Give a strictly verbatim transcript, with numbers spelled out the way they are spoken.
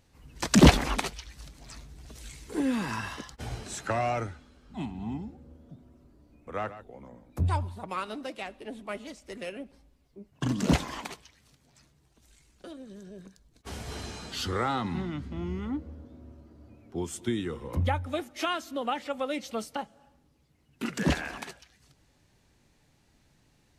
Scar. Hmm. Bırak onu. Tam zamanında geldiniz majesteleri. Шрам. Угу. Пусти його. Як ви вчасно, ваша величність.